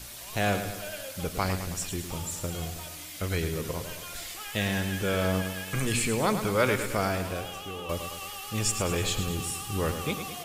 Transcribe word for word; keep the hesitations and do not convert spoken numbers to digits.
have the Python three point seven available. And uh, if you want to verify that your installation is working,